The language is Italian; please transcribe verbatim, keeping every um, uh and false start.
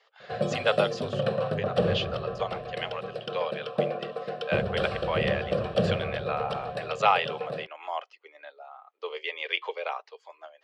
Sin da Dark Souls uno, appena tu esci dalla zona, chiamiamola del tutorial, quindi eh, quella che poi è l'introduzione nella, nell'asylum dei non morti, quindi nella, dove vieni ricoverato fondamentalmente.